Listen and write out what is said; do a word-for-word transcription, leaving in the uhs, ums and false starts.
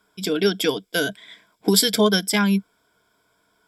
一九六九的胡士托的这样一